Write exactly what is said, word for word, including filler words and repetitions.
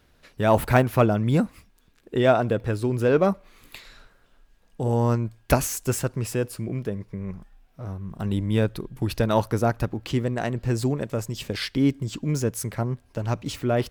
Ja, auf keinen Fall an mir, eher an der Person selber. Und das, das hat mich sehr zum Umdenken ähm, animiert, wo ich dann auch gesagt habe, okay, wenn eine Person etwas nicht versteht, nicht umsetzen kann, dann habe ich vielleicht